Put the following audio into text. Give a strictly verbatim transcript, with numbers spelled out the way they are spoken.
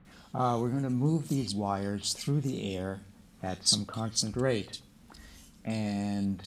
Uh, we're going to move these wires through the air at some constant rate. And